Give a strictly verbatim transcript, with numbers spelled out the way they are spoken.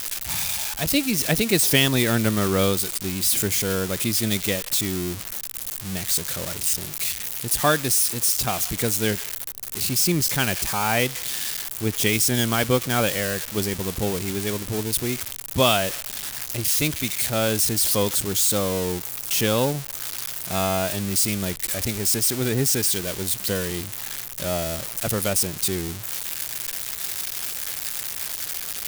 I think he's. I think his family earned him a rose at least for sure. Like he's gonna get to Mexico. I think it's hard to. It's tough because they're. He seems kind of tied with Jason in my book now that Eric was able to pull what he was able to pull this week. But I think because his folks were so chill, uh, and they seem like I think his sister was it his sister that was very uh, effervescent too.